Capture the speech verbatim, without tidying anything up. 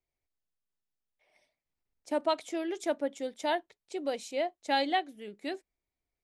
Çapakçurlu çapaçul çarkçıbaşı, çaylak Zülküf,